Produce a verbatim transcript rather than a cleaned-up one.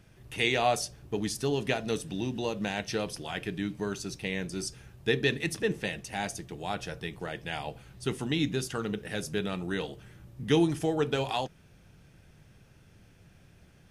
chaos, but we still have gotten those blue blood matchups like a Duke versus Kansas. They've been, it's been fantastic to watch, I think, right now. So for me, this tournament has been unreal. Going forward, though, I'll